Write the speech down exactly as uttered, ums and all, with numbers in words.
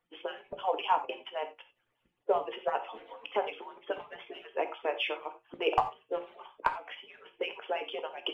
So we have internet services at home, telephone services, et cetera. They also ask you things like, you know, like